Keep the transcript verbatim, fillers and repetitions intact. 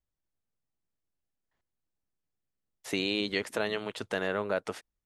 Sí, yo extraño mucho tener un gato.